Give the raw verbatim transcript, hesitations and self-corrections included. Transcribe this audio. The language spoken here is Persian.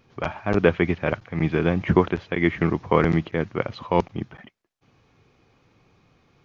و هر دفعه که ترقه میزدن چرت سگشون رو پاره میکرد و از خواب میپرید.